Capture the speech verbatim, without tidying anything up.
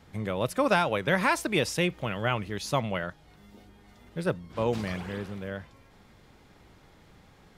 can go. Let's go that way. There has to be a save point around here somewhere. There's a bowman here, isn't there?